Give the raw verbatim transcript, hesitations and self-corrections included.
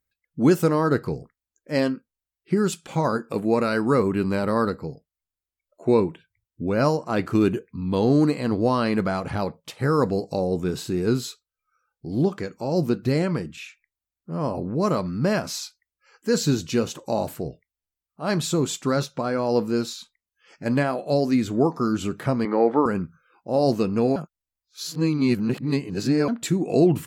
with an article, and here's part of what I wrote in that article. Quote, "Well, I could moan and whine about how terrible all this is. Look at all the damage. Oh, what a mess. This is just awful. I'm so stressed by all of this. And now all these workers are coming over and all the noise. I'm too old